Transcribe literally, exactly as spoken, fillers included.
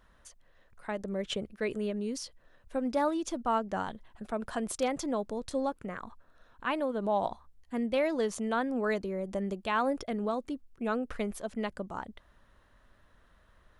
cried the merchant, greatly amused. "From Delhi to Baghdad, and from Constantinople to Lucknow. I know them all, and there lives none worthier than the gallant and wealthy young prince of Nekabad."